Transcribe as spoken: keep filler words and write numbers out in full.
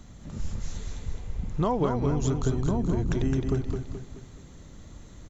Новая музыка, новые клипы.